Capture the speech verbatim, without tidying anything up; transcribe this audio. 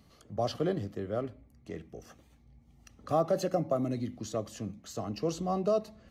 բաշխել են հետևյալ կերպով. Քաղաքացիական պայմանագիր կուսակցություն քսանչորս մանդատ,